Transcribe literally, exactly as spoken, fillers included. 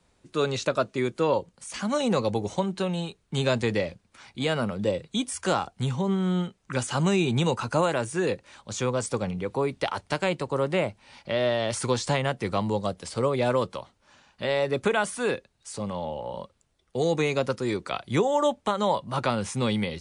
にしたかっていうと、寒いのが僕本当に苦手で嫌なので、いつか日本が寒いにもかかわらずお正月とかに旅行行ってあったかいところで、えー、過ごしたいなっていう願望があって、それをやろうと、えー、でプラスその欧米型というかヨーロッパのバカンスのイメー